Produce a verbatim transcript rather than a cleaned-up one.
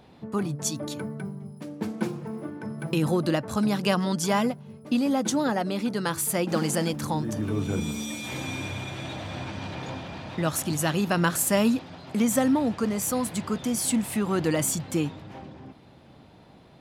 politique. Héros de la Première Guerre mondiale, il est l'adjoint à la mairie de Marseille dans les années trente. Lorsqu'ils arrivent à Marseille, les Allemands ont connaissance du côté sulfureux de la cité.